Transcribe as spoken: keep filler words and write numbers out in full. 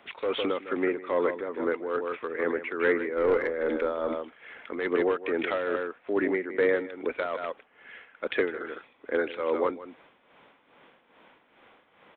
close enough for me to call it government work for amateur radio, and um, I'm able to work the entire forty meter band without a tuner, and it's a one